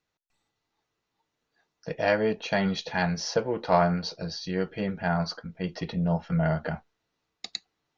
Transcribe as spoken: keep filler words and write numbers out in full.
The area changed hands several times as European powers competed in North America.